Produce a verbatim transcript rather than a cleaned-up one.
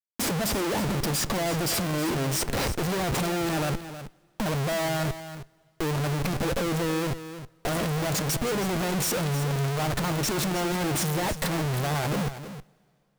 the best way I can describe this to you is if you are playing at a, at a bar or having people over uh, and watching sporting events and a lot of conversation going on, it's that kind of vibe.